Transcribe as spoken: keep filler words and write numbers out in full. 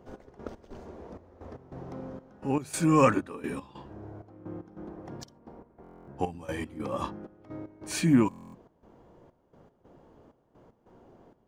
オスワルドよ。お前には強く